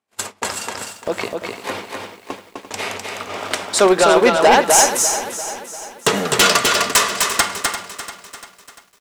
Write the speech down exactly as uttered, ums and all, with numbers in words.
Okay, okay. So we're gonna so with that. With that